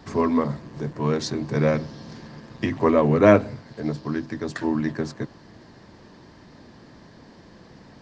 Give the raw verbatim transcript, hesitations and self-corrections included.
forma de poderse enterar y colaborar en las políticas públicas que